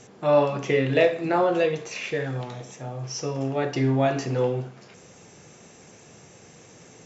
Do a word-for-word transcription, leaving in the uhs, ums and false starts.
Oh, okay. Let now let me share about myself. So, what do you want to know?